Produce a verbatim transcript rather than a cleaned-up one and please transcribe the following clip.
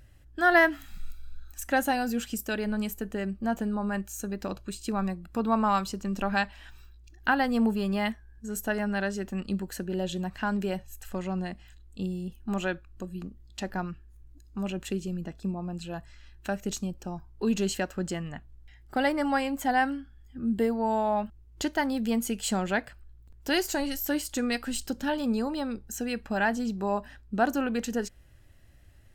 No ale skracając już historię, no niestety na ten moment sobie to odpuściłam, jakby podłamałam się tym trochę, ale nie mówię nie. Zostawiam na razie, ten e-book sobie leży na kanwie, stworzony i może powin- czekam, może przyjdzie mi taki moment, że faktycznie to ujrzy światło dzienne. Kolejnym moim celem było czytanie więcej książek. To jest coś, coś, z czym jakoś totalnie nie umiem sobie poradzić, bo bardzo lubię czytać